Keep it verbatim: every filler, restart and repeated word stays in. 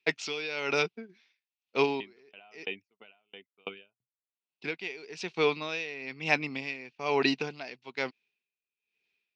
Exodia, ¿verdad? Uh, eh, Insuperable, insuperable Exodia. Creo que ese fue uno de mis animes favoritos en la época.